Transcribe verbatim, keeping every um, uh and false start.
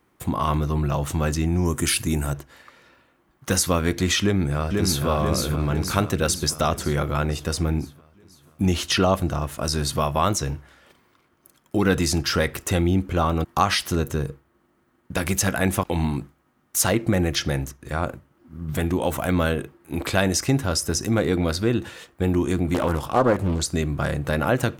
vom Arm rumlaufen, weil sie nur geschrien hat. Das war wirklich schlimm, ja. Das war, das war, man kannte das bis dato ja gar nicht, dass man nicht schlafen darf. Also es war Wahnsinn. Oder diesen Track Terminplan und Arschtritte. Da geht's halt einfach um Zeitmanagement, ja. Wenn du auf einmal ein kleines Kind hast, das immer irgendwas will, wenn du irgendwie auch noch arbeiten musst nebenbei, deinen Alltag